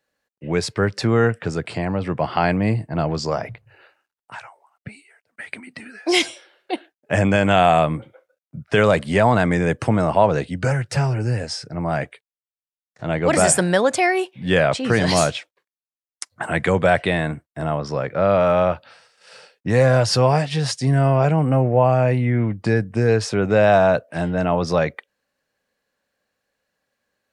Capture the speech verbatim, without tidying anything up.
whisper to her because the cameras were behind me. And I was like, I don't want to be here. They're making me do this. And then um, they're like yelling at me. They pull me in the hallway. Like, you better tell her this. And I'm like, and I go, what back. Is this, the military? Yeah, Jesus. Pretty much. And I go back in and I was like, uh, yeah, so I just, you know, I don't know why you did this or that. And then I was like,